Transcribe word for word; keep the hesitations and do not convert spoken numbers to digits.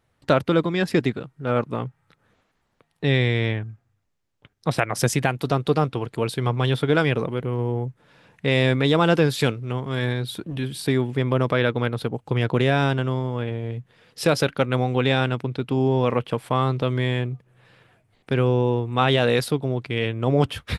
gusta harto la comida asiática, la verdad. Eh, o sea, no sé si tanto, tanto, tanto, porque igual soy más mañoso que la mierda, pero eh, me llama la atención, ¿no? Eh, s- yo soy bien bueno para ir a comer, no sé, pues comida coreana, ¿no? Eh, sé hacer carne mongoliana, ponte tú, arroz chaufán también, pero más allá de eso, como que no mucho.